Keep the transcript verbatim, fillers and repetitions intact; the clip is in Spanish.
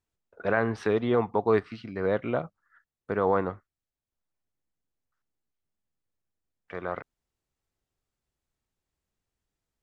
Gran serie, un poco difícil de verla, pero bueno, te la